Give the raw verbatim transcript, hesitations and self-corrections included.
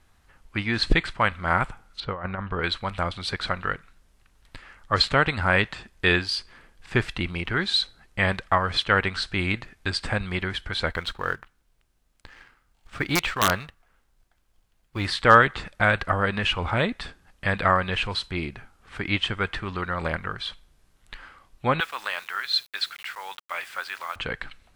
We use fixed point math, so our number is one thousand six hundred. Our starting height is fifty meters, and our starting speed is ten meters per second squared. For each run, we start at our initial height and our initial speed for each of the two lunar landers. One of the landers is controlled by fuzzy logic.